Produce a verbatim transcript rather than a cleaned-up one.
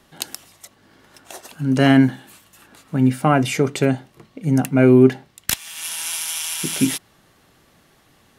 and then when you fire the shutter in that mode, it keeps